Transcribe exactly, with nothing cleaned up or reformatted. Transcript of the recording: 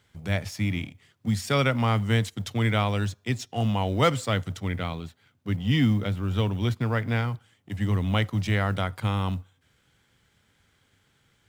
that C D. We sell it at my events for twenty dollars. It's on my website for twenty dollars. But you, as a result of listening right now, if you go to michael j r dot com